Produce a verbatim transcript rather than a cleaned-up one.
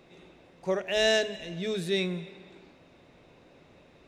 Quran using